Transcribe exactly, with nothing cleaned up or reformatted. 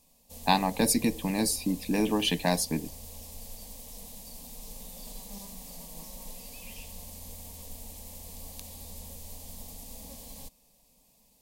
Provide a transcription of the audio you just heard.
تنها کسی که تونست هیتلر رو شکست بده.